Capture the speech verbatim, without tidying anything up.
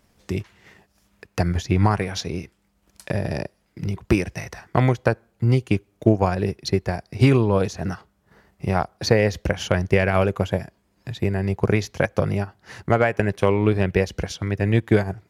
otti tämmöisiä marjaisia ää, niin kuin piirteitä. Mä muistan, että Niki kuvaili sitä hilloisena ja se espresso, en tiedä oliko se siinä niin kuin ristretton ja mä väitän, että se on ollut lyhyempi espresso, mitä nykyään